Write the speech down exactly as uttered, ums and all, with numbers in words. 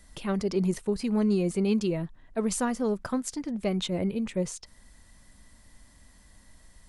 counted in his forty-one years in India, a recital of constant adventure and interest.